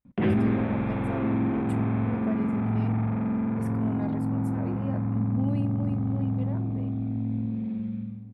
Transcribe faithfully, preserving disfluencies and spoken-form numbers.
Estoy como pensando mucho. Me parece que es como una responsabilidad muy, muy, muy grande.